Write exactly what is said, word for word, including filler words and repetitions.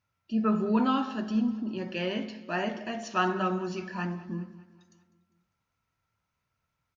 Die Bewohner verdienten ihr Geld bald als Wandermusikanten.